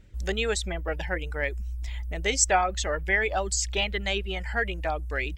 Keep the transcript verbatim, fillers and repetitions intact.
the newest member of the herding group. Now these dogs are a very old Scandinavian herding dog breed.